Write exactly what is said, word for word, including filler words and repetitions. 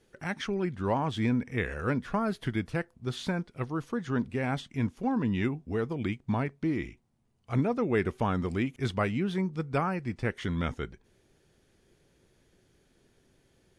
actually draws in air and tries to detect the scent of refrigerant gas, informing you where the leak might be. Another way to find the leak is by using the dye detection method.